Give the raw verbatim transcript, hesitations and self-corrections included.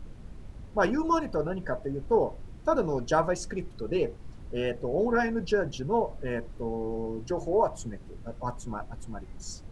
まあ、ユーモニとは何かというと、ただの JavaScript で、えーと、オンラインジャッジの、えーと、情報を集めて、集ま、集まります。